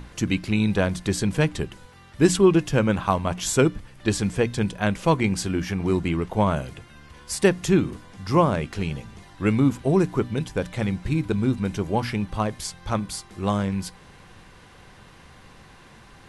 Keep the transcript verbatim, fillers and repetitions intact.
to be cleaned and disinfected. This will determine how much soap, disinfectant and fogging solution will be required. Step two. Dry cleaning. Remove all equipment that can impede the movement of washing pipes, pumps, lines,